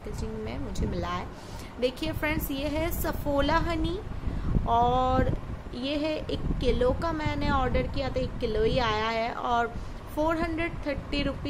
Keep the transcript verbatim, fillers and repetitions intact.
Packaging में मुझे मिला है। देखिए फ्रेंड्स, ये है सफोला हनी और ये है एक किलो का मैंने ऑर्डर किया था, एक किलो ही आया है और फोर हंड्रेड थर्टी रुपीज़